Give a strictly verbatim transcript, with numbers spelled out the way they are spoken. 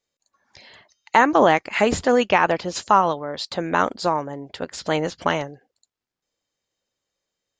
Ambileck hastily gathered his followers to Mount Zalmon to explain his plan.